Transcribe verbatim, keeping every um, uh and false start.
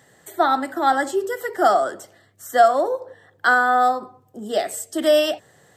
Pharmacology difficult. So, uh, yes, today